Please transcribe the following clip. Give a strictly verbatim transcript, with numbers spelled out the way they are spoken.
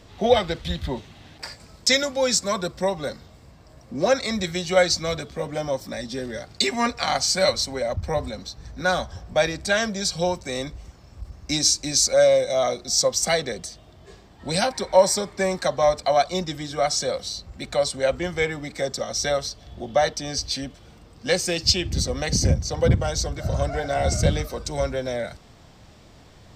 Who are the people? Tinubu is not the problem. One individual is not the problem of Nigeria. Even ourselves, we are problems. Now, by the time this whole thing is, is uh, uh, subsided, we have to also think about our individual selves, because we have been very wicked to ourselves. We buy things cheap. Let's say cheap to some extent. Somebody buying something for one hundred naira, selling for two hundred naira.